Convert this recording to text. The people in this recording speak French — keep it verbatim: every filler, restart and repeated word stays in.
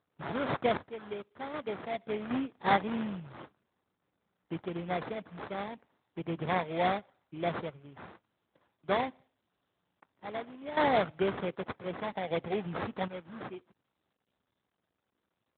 jusqu'à ce que le temps de Saint-Élie arrive. Et que les nations puissantes et des grands rois la servissent. Donc, à la lumière de cette expression qu'on retrouve ici, comme on dit, c'est